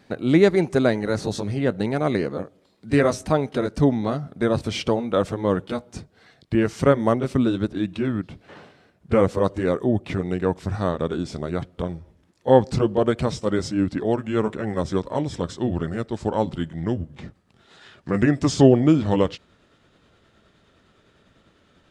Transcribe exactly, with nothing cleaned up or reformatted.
Lev inte längre så som hedningarna lever. Deras tankar är tomma, deras förstånd är förmörkat. De är främmande för livet i Gud, därför att de är okunniga och förhärdade i sina hjärtan. Avtrubbade kastar de sig ut i orgier och ägnar sig åt all slags orenhet och får aldrig nog. Men det är inte så ni har lärt